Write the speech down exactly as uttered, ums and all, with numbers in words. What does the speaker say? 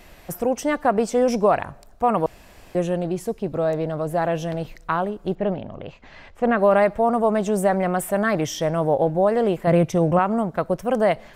Stručnjaka biće još gora. Ponovo bilježeni visoki brojevi novozaraženih, ali i preminulih. Crna Gora je ponovo među zemljama sa najviše novo oboljelih, a riječ je uglavnom, kako tvrde,